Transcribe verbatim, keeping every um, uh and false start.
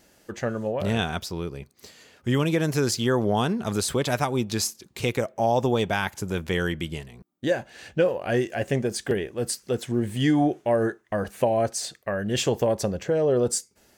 or turn them away. Yeah, absolutely. Well, you want to get into this year one of the Switch? I thought we'd just kick it all the way back to the very beginning. Yeah, no, I, I think that's great. Let's let's review our our thoughts, our initial thoughts on the trailer. Let's